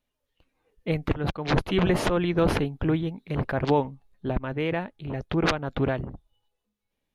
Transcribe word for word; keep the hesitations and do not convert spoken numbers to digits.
Entre los combustibles sólidos se incluyen el carbón, la madera y la turba natural.